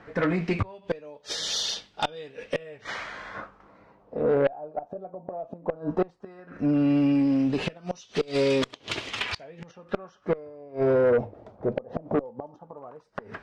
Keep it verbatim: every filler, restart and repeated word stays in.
electrolítico, pero a ver, eh, eh, al hacer la comprobación con el tester, mmm, dijéramos que sabéis vosotros que, que por ejemplo vamos a probar este